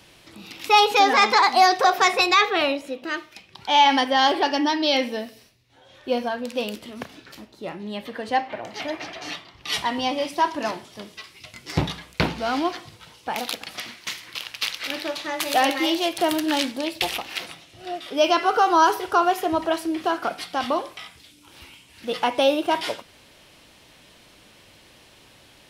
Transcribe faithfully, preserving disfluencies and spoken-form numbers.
Gente, eu, já tô, eu tô fazendo a Verse, tá? É, mas ela joga na mesa. E eu jogo dentro. Aqui, ó. A minha ficou já pronta. A minha já está pronta. Vamos para a próxima. Eu tô fazendo então, aqui mais... já estamos mais dois pacotes. Daqui a pouco eu mostro qual vai ser o meu próximo pacote, tá bom? Até daqui a pouco.